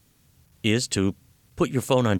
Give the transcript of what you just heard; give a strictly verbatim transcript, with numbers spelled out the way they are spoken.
is to put your phone on